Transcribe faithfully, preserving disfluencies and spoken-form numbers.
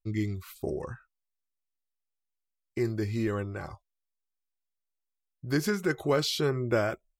longing for in the here and now? This is the question that